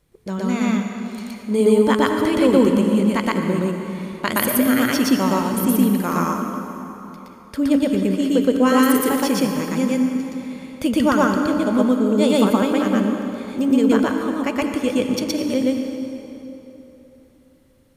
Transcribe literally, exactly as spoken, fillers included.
Đó là nếu bạn không thay đổi tình hiện tại của mình, bạn sẽ mãi chỉ có những gì mình có. Thu nhập hiếm khi vượt qua sự phát triển cá nhân. Thỉnh thoảng thu nhập có một cú nhảy vọt may mắn, nhưng nếu bạn không có cách thực hiện trách nhiệm lên